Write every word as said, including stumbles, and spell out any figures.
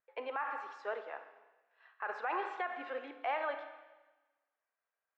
En die maakte zich zorgen. Haar zwangerschap die verliep eigenlijk